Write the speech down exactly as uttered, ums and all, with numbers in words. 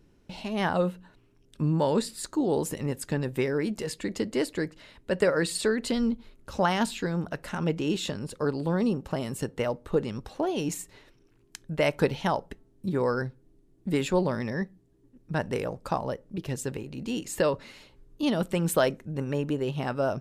have most schools, and it's going to vary district to district, but there are certain classroom accommodations or learning plans that they'll put in place that could help your visual learner, but they'll call it because of A D D. So, you know, things like the, maybe they have a